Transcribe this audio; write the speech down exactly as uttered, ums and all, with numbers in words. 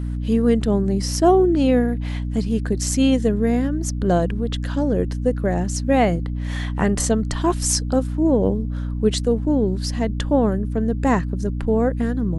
He went only so near that he could see the ram's blood which colored the grass red, and some tufts of wool which the wolves had torn from the back of the poor animal.